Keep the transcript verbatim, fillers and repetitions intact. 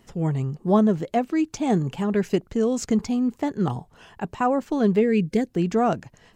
Warning, one of every ten counterfeit pills contain fentanyl, a powerful and very deadly drug.